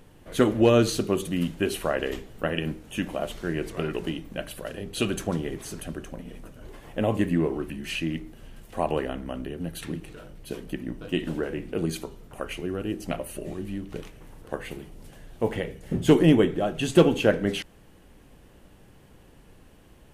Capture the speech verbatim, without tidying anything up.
So it was supposed to be this Friday, right, in two class periods, but it'll be next Friday. So the twenty-eighth, September twenty-eighth. And I'll give you a review sheet probably on Monday of next week to give you get you ready, at least for partially ready. It's not a full review, but partially. Okay. So anyway, uh, just double check, make sure.